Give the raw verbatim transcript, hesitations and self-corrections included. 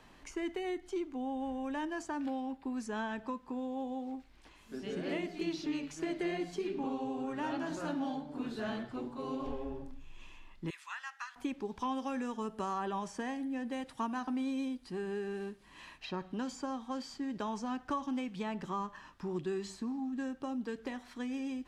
C'était Thibault, la noce à mon cousin Coco. C'était chic, c'était Thibault, la noce à mon cousin Coco. Les voilà partis pour prendre le repas à l'enseigne des trois marmites. Chaque noceur reçut dans un cornet bien gras pour deux sous de pommes de terre frites.